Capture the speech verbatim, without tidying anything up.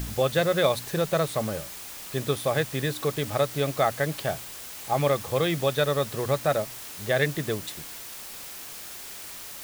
बजाରରେ अस्थिरतार समय किंतु शहे तीस कोटी भारतीयଙ୍କ आकांक्षा आमर घरोई बजारर दृढ़तार ग्यारेंटी देउछि।